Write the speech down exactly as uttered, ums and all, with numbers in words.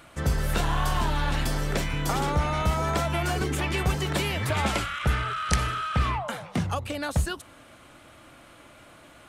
Oh, don't let them trick you with the jib talk. Okay, now Silk.